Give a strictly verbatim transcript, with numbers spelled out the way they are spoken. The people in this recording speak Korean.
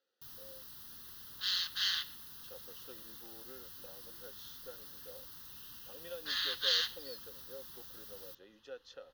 네. 자, 벌써 일부를 마무리할 시간입니다. 박민아님께서 통해 주셨는데요. 브로콜리 너마저 유자차